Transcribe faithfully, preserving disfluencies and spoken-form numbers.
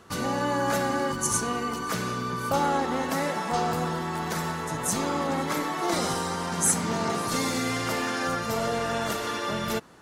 Can't say I'm finding it hard to do anything. See, I feel